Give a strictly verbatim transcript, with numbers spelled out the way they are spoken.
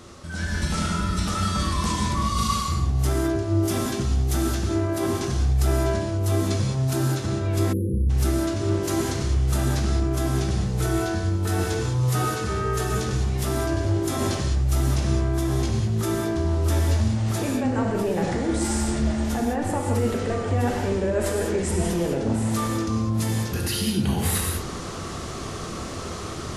Het Gienhof.